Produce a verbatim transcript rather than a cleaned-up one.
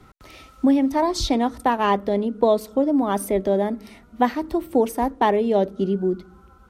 مهمتر از شناخت و قدردانی، بازخورد مؤثر دادن و حتی فرصت برای یادگیری بود.